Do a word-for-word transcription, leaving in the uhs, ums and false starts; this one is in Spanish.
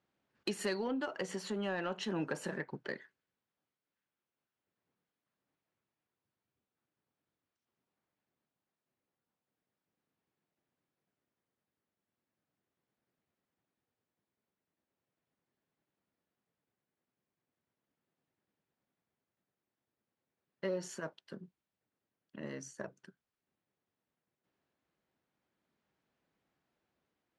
Y segundo, ese sueño de noche nunca se recupera. Exacto, exacto.